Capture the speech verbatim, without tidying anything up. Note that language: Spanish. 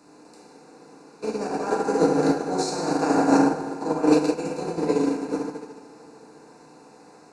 Es la parte donde reposa la carga como el esqueleto del vehículo.